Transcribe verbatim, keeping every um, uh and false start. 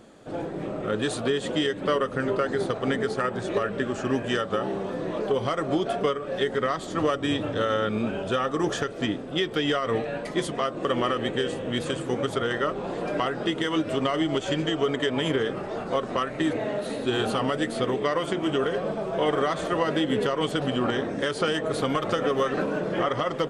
जिस देश की एकता और अखंडता के सपने के साथ इस पार्टी को शुरू किया था, तो हर बूथ पर एक राष्ट्रवादी जागरूक शक्ति ये तैयार हो, इस बात पर हमारा विशेष विशेष फोकस रहेगा। पार्टी केवल चुनावी मशीनरी बन के नहीं रहे और पार्टी सामाजिक सरोकारों से भी जुड़े और राष्ट्रवादी विचारों से भी जुड़े, ऐसा एक समर्थक वर्ग और हर तब